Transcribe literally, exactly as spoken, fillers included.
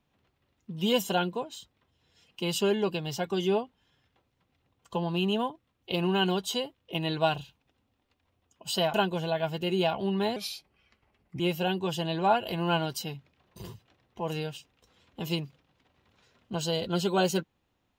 diez francos, que eso es lo que me saco yo, como mínimo, en una noche en el bar. O sea, francos en la cafetería un mes, diez francos en el bar en una noche. Por Dios. En fin, no sé, no sé cuál es el...